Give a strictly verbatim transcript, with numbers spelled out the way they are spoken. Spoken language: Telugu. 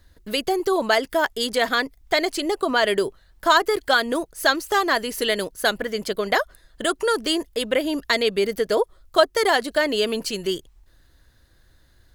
వితంతు మల్కా ఇ జహాన్ తన చిన్న కుమారుడు ఖాదర్ ఖాన్ను సంస్థానాధీశులను సంప్రదించకుండా రుక్నుద్దీన్ ఇబ్రహీం అనే బిరుదుతో కొత్త రాజుగా నియమించింది.